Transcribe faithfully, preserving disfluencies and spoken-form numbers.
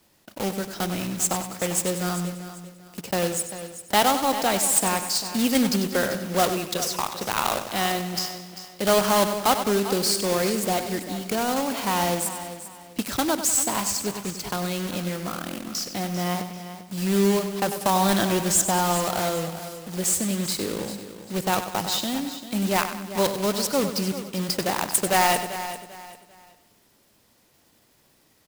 overcoming self-criticism, because that'll help dissect even deeper what we've just talked about, and it'll help uproot those stories that your ego has become obsessed with retelling in your mind, and that you have fallen under the spell of listening to without question. And yeah, we'll, we'll just go deep into that so that